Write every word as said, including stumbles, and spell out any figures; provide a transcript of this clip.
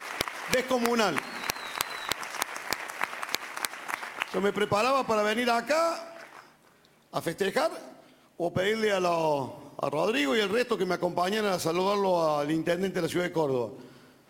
descomunal. Yo me preparaba para venir acá a festejar o pedirle a, lo, a Rodrigo y el resto que me acompañaran a saludarlo al intendente de la ciudad de Córdoba.